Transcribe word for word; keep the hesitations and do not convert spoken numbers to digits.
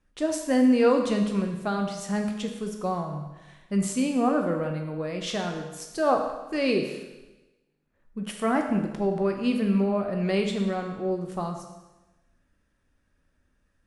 Just then the old gentleman found his handkerchief was gone, and seeing Oliver running away, shouted, "Stop, thief!" which frightened the poor boy even more and made him run all the faster.